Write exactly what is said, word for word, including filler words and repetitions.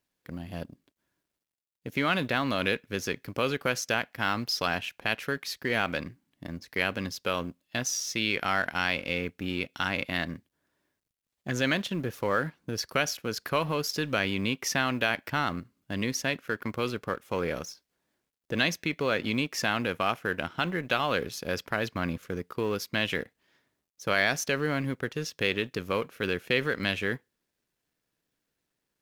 in my head. If you want to download it, visit composerquest.com slash patchworkscriabin, and Scriabin is spelled S C R I A B I N. As I mentioned before, this quest was co-hosted by unique sound dot com, a new site for composer portfolios. The nice people at Unique Sound have offered one hundred dollars as prize money for the coolest measure. So I asked everyone who participated to vote for their favorite measure.